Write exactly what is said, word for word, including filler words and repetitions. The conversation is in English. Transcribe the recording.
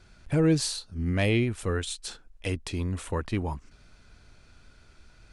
Paris, May first, eighteen forty-one.